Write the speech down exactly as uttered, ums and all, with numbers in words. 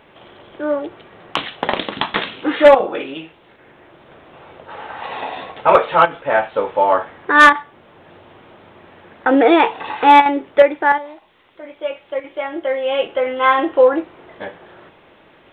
Oh. Joey! How much time's passed so far? Uh, a minute and thirty-five, thirty-six, thirty-seven, thirty-eight, thirty-nine, forty. Okay.